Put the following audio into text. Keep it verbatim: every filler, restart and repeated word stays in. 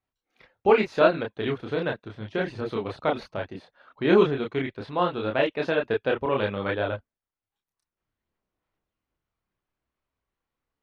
Politsei andmetel juhtus õnnetus New Jersey's asuvas Carlstadtis, kui õhusõiduk üritas maanduda väikesele Teterboro lennuväljale.